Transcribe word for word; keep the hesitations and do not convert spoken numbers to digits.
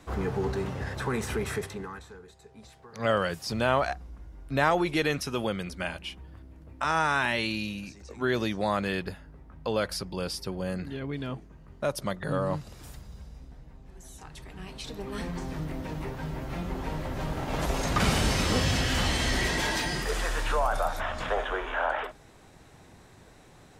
Aboard the twenty-three fifty-nine service to Eastborough. All right, so now, now we get into the women's match. I really wanted Alexa Bliss to win. Yeah, we know. That's my girl. Mm-hmm. It was such a great night. You should have been there. This is the driver. Since we uh,